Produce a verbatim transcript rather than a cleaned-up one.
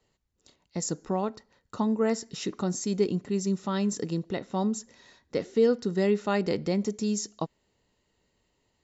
as a prod, Congress should consider increasing fines against platforms that fail to verify the identities of